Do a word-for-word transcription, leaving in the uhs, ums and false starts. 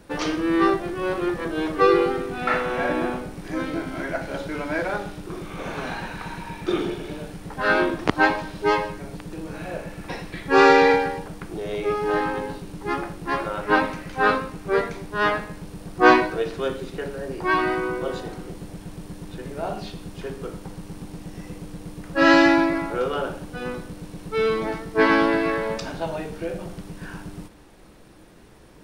Pröva.